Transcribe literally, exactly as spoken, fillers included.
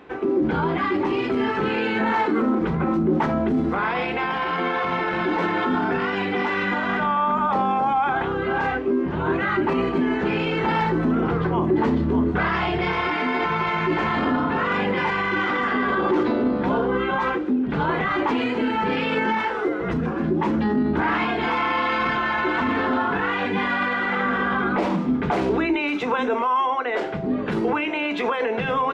We need you in the morning. We need you in the noon.